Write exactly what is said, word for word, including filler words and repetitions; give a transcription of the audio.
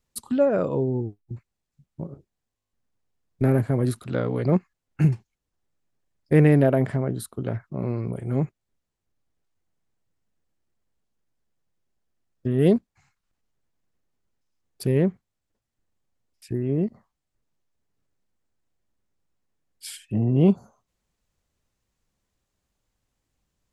mayúscula o, o naranja mayúscula? Bueno. N de naranja mayúscula. Mm, bueno, sí, sí, sí, sí.